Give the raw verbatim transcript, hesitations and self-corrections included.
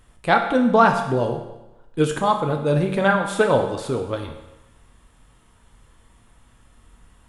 Captain Blastblow is confident that he can outsell the Sylvain.